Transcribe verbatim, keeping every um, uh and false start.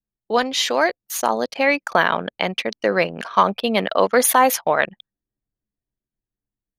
One short, solitary clown entered the ring honking an oversize horn.